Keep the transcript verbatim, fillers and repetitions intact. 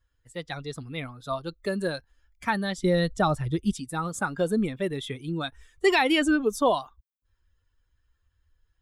在讲解什么内容的时候，就跟着看那些教材，就一起这样上课，是免费的学英文。这个 idea 是不是不错？